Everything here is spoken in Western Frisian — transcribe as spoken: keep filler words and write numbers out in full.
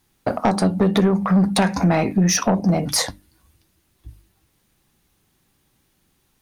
at it bedriuw kontakt mei ús opnimt.